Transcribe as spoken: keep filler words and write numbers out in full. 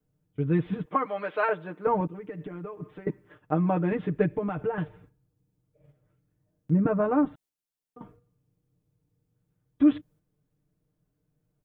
Je veux dire, si ce n'est pas un bon message, dites-le, on va trouver quelqu'un d'autre. Tu sais. À un moment donné, c'est peut-être pas ma place. Mais ma valeur, c'est ça. Tout ce